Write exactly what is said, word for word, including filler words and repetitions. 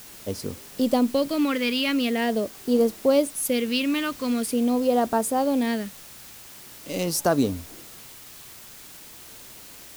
Eso. Y tampoco mordería mi helado y después servírmelo como si no hubiera pasado nada. Está bien.